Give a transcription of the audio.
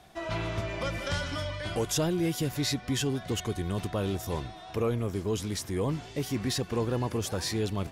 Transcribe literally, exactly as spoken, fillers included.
Ο Τσάλι έχει αφήσει πίσω του το σκοτεινό του παρελθόν. Πρώην οδηγός ληστειών, έχει μπει σε πρόγραμμα προστασίας μαρτύρων.